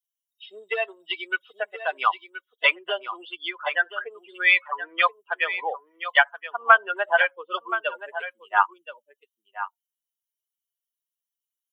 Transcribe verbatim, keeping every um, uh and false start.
중대한 움직임을 포착했다며 냉전 종식 이후 가장 큰 규모의 병력 파병으로 약 삼만 명에 달할 것으로 보인다고 밝혔습니다.